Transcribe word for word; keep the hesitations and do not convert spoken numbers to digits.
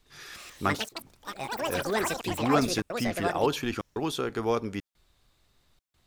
Manche äh, Figuren sind viel, viel ausführlicher und größer geworden, wie